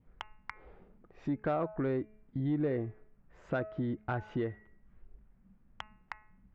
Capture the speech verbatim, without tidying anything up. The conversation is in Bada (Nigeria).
Sikakulo yile saki asie.